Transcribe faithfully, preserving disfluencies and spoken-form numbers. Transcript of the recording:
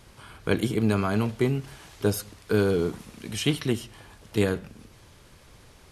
Weil ich eben der Meinung bin, dass äh, geschichtlich der